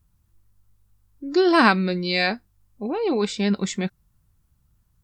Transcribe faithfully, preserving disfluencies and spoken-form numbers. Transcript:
Dla mnie. 我也无限 uśmiech.